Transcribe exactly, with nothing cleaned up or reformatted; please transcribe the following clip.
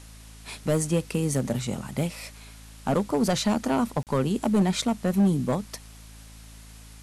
Bezděky zadržela dech a rukou zašátrala v okolí, aby našla pevný bod,